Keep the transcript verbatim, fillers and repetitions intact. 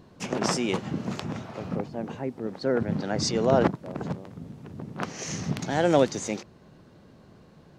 really see it. But of course, I'm hyper observant and I see a lot of stuff, so I don't know what to think.